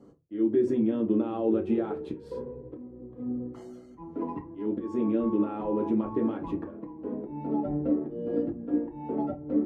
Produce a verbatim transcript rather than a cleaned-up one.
Eu desenhando na aula de artes. Eu desenhando na aula de matemática.